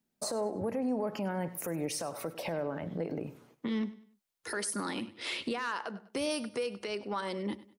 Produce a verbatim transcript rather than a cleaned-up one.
So what are you working on like for yourself, for Caroline lately? Mm, personally. Yeah. A big, big, big one